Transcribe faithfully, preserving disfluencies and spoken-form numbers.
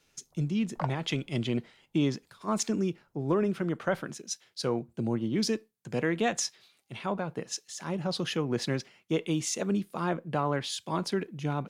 Indeed's matching engine is constantly learning from your preferences. So the more you use it, the better it gets. And how about this? Side Hustle Show listeners get a seventy-five dollars sponsored job